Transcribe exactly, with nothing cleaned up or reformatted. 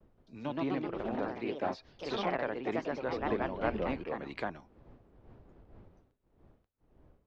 No No tienen tienen profundas profundas grietas, grietas, que que son son características características del del hogar negro negro americano. americano.